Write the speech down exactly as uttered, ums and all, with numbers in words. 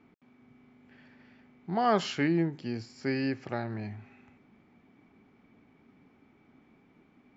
машинки с цифрами